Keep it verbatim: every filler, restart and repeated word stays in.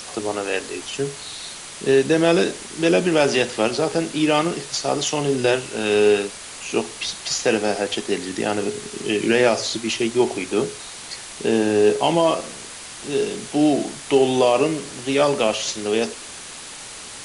bana verdiyi üçün. E, deməli, belə bir vəziyyət var. Zaten İranın iqtisadı son illər e, çox pis, pis tərəfə hərəkət edirdi. Yəni e, ürək açıcı bir şey yox idi. E, amma e, bu dolların real qarşısında və ya